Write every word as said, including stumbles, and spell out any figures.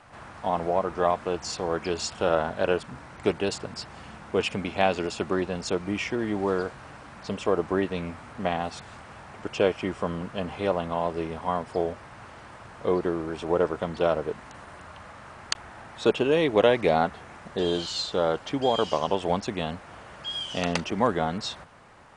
on water droplets or just uh, at a good distance, which can be hazardous to breathe in. So be sure you wear some sort of breathing mask to protect you from inhaling all the harmful odors or whatever comes out of it. So today what I got is uh, two water bottles once again and two more guns.